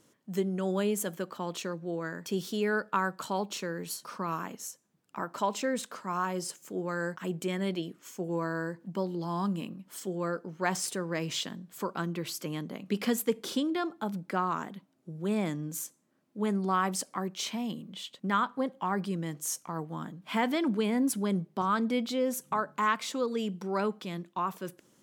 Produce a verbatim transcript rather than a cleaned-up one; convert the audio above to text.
the noise of the culture war, to hear our culture's cries. Our culture's cries for identity, for belonging, for restoration, for understanding. Because the kingdom of God wins when lives are changed, not when arguments are won. Heaven wins when bondages are actually broken off of